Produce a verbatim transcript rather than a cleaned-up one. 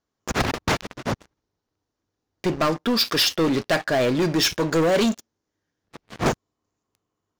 Ты болтушка, что ли, такая? Любишь поговорить?